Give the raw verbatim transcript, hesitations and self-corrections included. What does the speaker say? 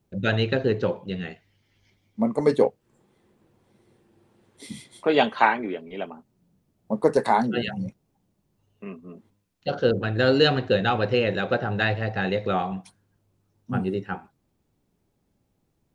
ตอนนี้ก็คือจบยังไงมันก็ไม่จบก็ยังค้างอยู่อย่างนี้แหละมั้งมันก็จะค้างอยู่อย่างนี้อืมก็คือมันแล้วเรื่องมันเกิดนอกประเทศแล้วก็ทำได้แค่การเรียกร้องความยุติธรรม